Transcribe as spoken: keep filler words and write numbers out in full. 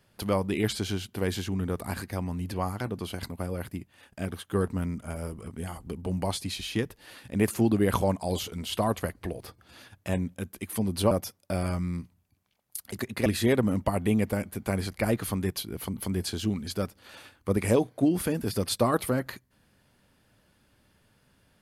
Terwijl de eerste se- twee seizoenen dat eigenlijk helemaal niet waren. Dat was echt nog heel erg die Alex Kurtzman uh, ja, bombastische shit. En dit voelde weer gewoon als een Star Trek plot. En het, ik vond het zo dat... Um, ik, ik realiseerde me een paar dingen t- t- tijdens het kijken van dit, van, van dit seizoen. Is dat, wat ik heel cool vind, is dat Star Trek...